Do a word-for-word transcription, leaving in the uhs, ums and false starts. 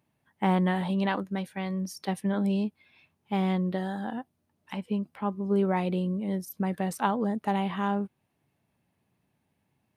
and uh, hanging out with my friends, definitely. And uh, I think probably writing is my best outlet that I have.